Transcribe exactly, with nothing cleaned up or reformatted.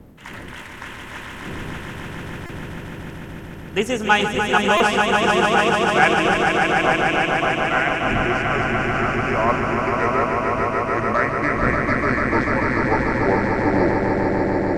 This is my number.